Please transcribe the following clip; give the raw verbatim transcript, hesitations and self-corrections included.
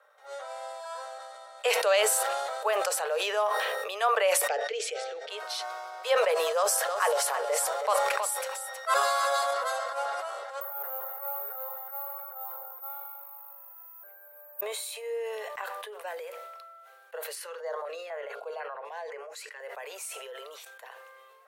Esto es Cuentos al Oído. Mi nombre es Patricia Slukic. Bienvenidos a Los Andes Podcast. Monsieur Arthur Vallet, profesor de armonía de la Escuela Normal de Música de París y violinista,